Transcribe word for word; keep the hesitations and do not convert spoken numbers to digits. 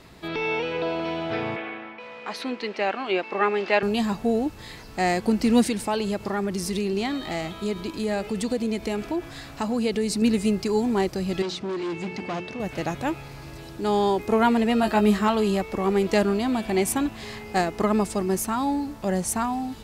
Assunto interno, o programa interno ni hahu continua a falar o programa de Zurilian e a cujuga tinha tempo hahu é dois mil e vinte e um mas então é dois mil e vinte e quatro até data. No programa nem mais kami halo o programa interno ni macanesan programa formação, oração